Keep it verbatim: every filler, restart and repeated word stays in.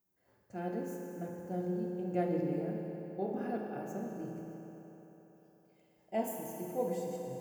Cades, Naphtali in Galiläa oberhalb Asers liegt. Erstens die Vorgeschichte.